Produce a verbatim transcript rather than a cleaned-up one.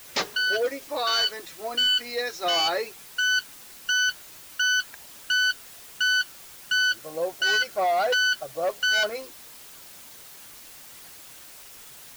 forty-five and twenty P S I. Below forty-five, above twenty.